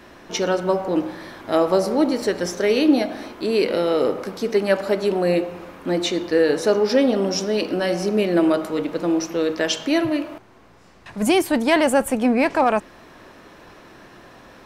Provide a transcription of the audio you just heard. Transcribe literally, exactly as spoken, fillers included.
Раз балкон возводится, это строение, и какие-то необходимые, значит, сооружения нужны на земельном отводе, потому что этаж первый. В день судья Ляззат Сагимбекова